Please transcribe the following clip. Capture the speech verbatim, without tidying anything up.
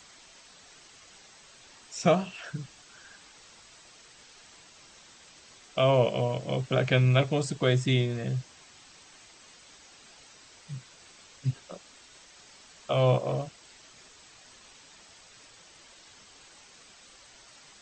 صح. اه اه اه فلا كان ألف ونص كويسين يعني. اه اه